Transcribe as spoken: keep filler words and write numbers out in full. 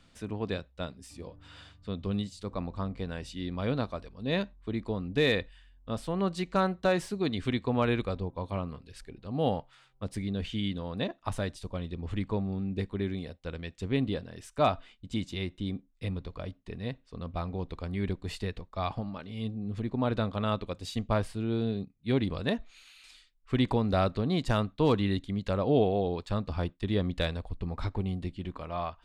するほどやったんですよ。その土日とかも関係ないし、真夜中でもね振り込んで、まあ、その時間帯すぐに振り込まれるかどうかわからんのですけれども、まあ、次の日のね朝一とかにでも振り込んでくれるんやったらめっちゃ便利やないですか。いちいち エーティーエム とか行ってね、その番号とか入力してとか、ほんまに振り込まれたんかなとかって心配するよりはね、振り込んだ後にちゃんと履歴見たら、おうおうちゃんと入ってるやみたいなことも確認できるから、